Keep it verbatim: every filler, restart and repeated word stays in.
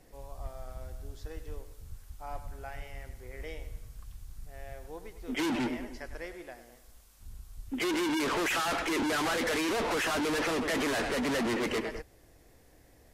दूसरे जो आप लाए हैं भेड़े, वो भी तो जी जी छतरे भी लाए हैं। जी जी जी खुशाद के हमारे करीब है, खुशाद में तजला तजला जैसे के